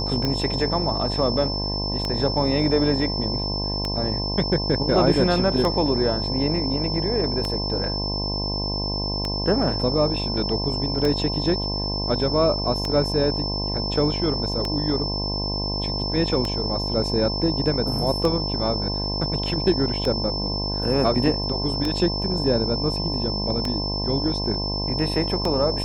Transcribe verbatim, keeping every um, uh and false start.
dokuz bini çekecek ama acaba ben işte Japonya'ya gidebilecek miyim? Hani bunu da Aynen düşünenler şimdi çok olur yani. Şimdi yeni yeni giriyor ya bir de sektöre. Değil mi? tabii abi şimdi dokuz bin lirayı çekecek. Acaba astral seyahati yani çalışıyorum mesela uyuyorum. Çünkü gitmeye çalışıyorum astral seyahatte. Gidemedim. Muhatabım kim abi? Hani kimle görüşeceğim ben bunu? Evet, Abi bir de dokuz bini çektiniz yani ben nasıl gideceğim? Bana bir yol gösterin. bir de şey çok olur abi.